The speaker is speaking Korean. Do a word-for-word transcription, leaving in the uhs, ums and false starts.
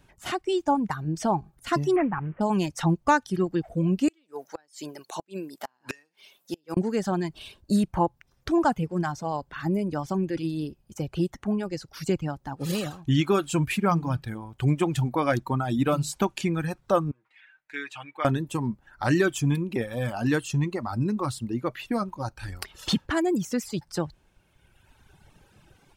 사귀던 남성, 사귀는 네. 남성의 전과 기록을 공개를 요구할 수 있는 법입니다. 네. 예, 영국에서는 이 법 통과되고 나서 많은 여성들이 이제 데이트 폭력에서 구제되었다고 해요. 이거 좀 필요한 것 같아요. 동종 전과가 있거나 이런 음. 스토킹을 했던 그 전과는 좀 알려주는 게 알려주는 게 맞는 것 같습니다. 이거 필요한 것 같아요. 비판은 있을 수 있죠.